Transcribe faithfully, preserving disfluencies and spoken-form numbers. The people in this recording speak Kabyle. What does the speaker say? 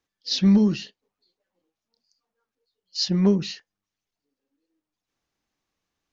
Semmut. Semmut.